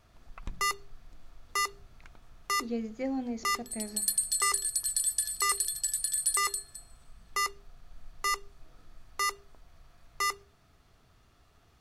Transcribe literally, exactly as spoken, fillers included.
Я сделана из протезов.